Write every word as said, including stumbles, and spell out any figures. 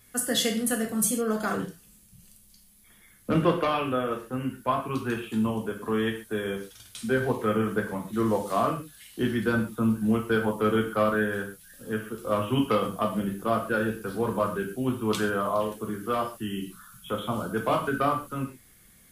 Asta ședința de Consiliu Local. În total sunt patruzeci și nouă de proiecte de hotărâri de Consiliul Local. Evident, sunt multe hotărâri care ajută administrația, este vorba de puzuri, autorizații și așa mai departe, dar sunt